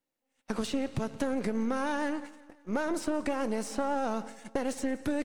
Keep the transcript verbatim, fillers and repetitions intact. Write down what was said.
하고 싶었던 그 말 마음속 안에서 나를 슬프게